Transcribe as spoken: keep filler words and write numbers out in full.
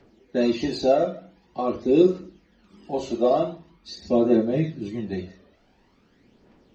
değişirse artık o sudan istifade etmek düzgün değil.